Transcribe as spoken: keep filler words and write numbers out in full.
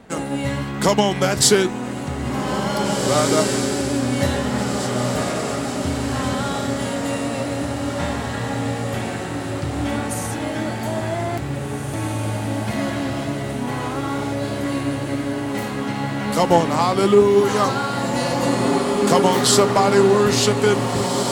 Come on, that's it. Come on, hallelujah. Come on, somebody worship him.